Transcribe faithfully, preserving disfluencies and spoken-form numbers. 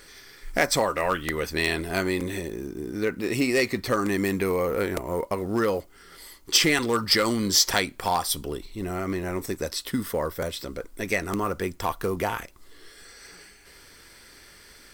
That's hard to argue with, man. I mean, he they could turn him into a you know a, a real Chandler Jones type, possibly. You know, I mean, I don't think that's too far-fetched. But again, I'm not a big taco guy.